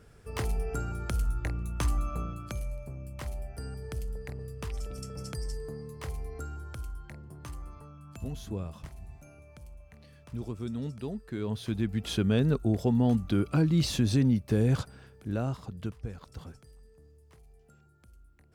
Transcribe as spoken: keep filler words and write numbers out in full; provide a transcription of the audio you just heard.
Bonsoir. Nous revenons donc en ce début de semaine au roman de Alice Zeniter, L'art de perdre.